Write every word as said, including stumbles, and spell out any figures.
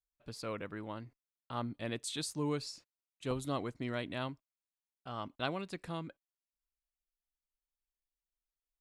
episode, everyone. Um, and it's just Lewis. Joe's not with me right now. Um, and I wanted to come